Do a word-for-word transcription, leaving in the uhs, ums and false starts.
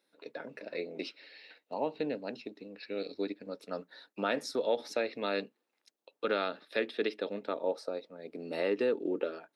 Gedanke eigentlich. Warum finden manche Dinge schwierig, obwohl die keinen Nutzen haben? Meinst du auch, sag ich mal, oder fällt für dich darunter auch, sag ich mal, Gemälde oder